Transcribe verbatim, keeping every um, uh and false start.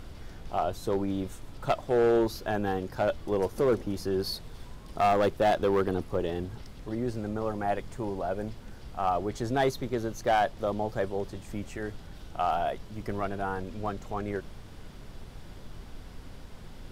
Uh, so we've cut holes and then cut little filler pieces uh, like that that we're going to put in. We're using the Miller-Matic two eleven, uh, which is nice because it's got the multi-voltage feature. Uh, you can run it on one twenty or